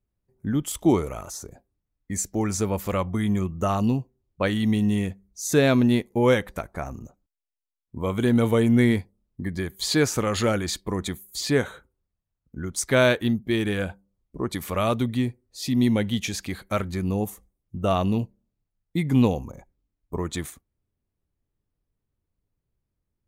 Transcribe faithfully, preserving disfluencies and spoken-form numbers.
людской расы, использовав рабыню Дану по имени Семни Оэктакан. Во время войны, где все сражались против всех, людская империя против Радуги, семи магических орденов, Дану и гномы против